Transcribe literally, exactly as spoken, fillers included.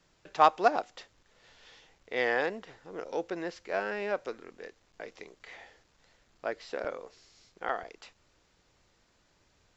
top left. And I'm going to open this guy up a little bit, I think, like so. All right.